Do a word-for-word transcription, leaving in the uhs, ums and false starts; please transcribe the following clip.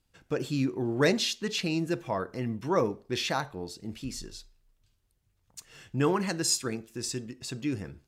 But he wrenched the chains apart and broke the shackles in pieces. No one had the strength to subdue him.